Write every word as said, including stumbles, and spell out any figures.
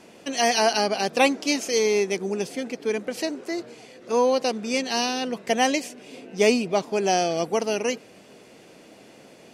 A, a, a tranques eh, de acumulación que estuvieran presentes o también a los canales, y ahí bajo el acuerdo de Rey